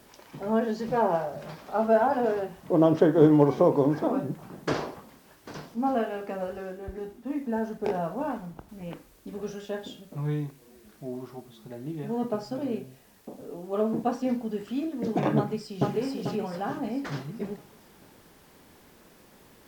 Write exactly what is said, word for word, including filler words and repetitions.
Moi, je sais pas. Ah ben, ah, le... On en fait un morceau comme ça. Ouais. Moi, le, le, le, le truc, là, je peux l'avoir, mais il faut que je cherche. Oui, ou je repasserai la nuit. Vous repasserez. Ou alors vous passez un coup de fil, vous demandez si je l'ai, si on l'a, hein, et vous